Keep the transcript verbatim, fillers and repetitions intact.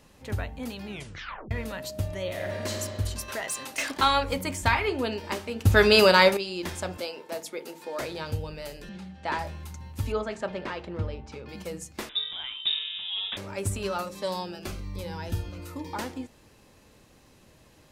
by any means, very much there. She's, she's present. Um, it's exciting when, I think, for me, when I read something that's written for a young woman mm-hmm. that feels like something I can relate to, because I see a lot of film and, you know, I like, who are these